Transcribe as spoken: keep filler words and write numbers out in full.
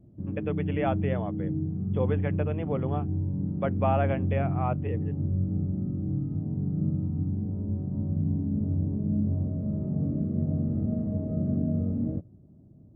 घंटे तो बिजली आती है वहाँ पे, चौबीस घंटे तो नहीं बोलूंगा बट बारह घंटे आती है बिजली।